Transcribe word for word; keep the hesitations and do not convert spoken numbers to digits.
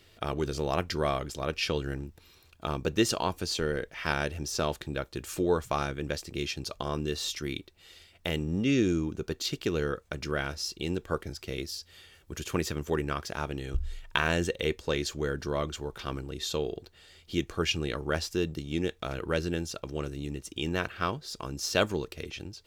uh, where there's a lot of drugs, a lot of children. Um, but this officer had himself conducted four or five investigations on this street and knew the particular address in the Perkins case, which was twenty-seven forty Knox Avenue, as a place where drugs were commonly sold. He had personally arrested the unit uh, residents of one of the units in that house on several occasions.